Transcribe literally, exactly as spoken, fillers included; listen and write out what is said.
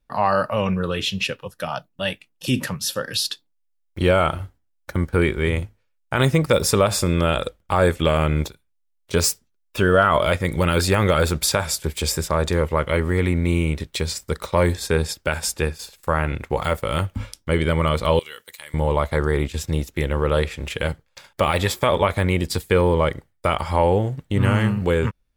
our own relationship with God. Like, he comes first. Yeah, completely. And I think that's a lesson that I've learned just throughout. I think when I was younger, I was obsessed with just this idea of like, I really need just the closest, bestest friend, whatever. Maybe then when I was older, it became more like I really just need to be in a relationship. But I just felt like I needed to fill like that hole, you know, mm. with